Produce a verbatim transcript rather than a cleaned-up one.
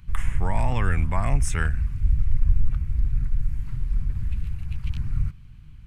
crawler and bouncer.